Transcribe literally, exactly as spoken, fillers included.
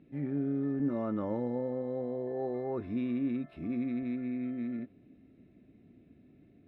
ゆなのひき